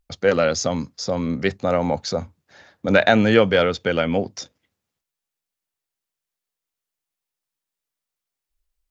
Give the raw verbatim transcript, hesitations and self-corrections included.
spelare som, som vittnar om också. Men det är ännu jobbigare att spela emot.